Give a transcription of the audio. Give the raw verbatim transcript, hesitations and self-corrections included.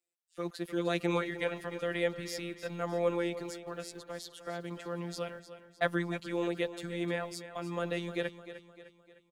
Folks, if you're liking what you're getting from thirty M P C, the number one way you can support us is by subscribing to our newsletter. Every week you only get two emails. On Monday you get a